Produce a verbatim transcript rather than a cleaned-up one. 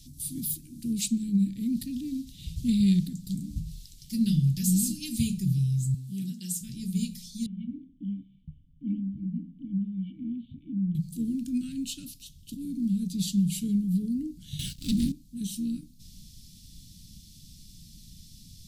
durch meine Enkelin hierher gekommen. Genau, das ja. ist so ihr Weg gewesen. Ja. Das war ihr Weg hierhin. Ja. Und dann bin ich erst in der Wohngemeinschaft drüben, hatte ich eine schöne Wohnung, aber das war